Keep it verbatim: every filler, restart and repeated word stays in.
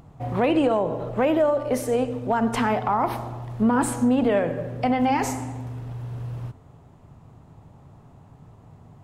Radio. Radio is a one type of mass media. Internet.